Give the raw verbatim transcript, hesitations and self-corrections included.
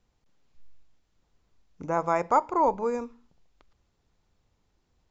давай попробуем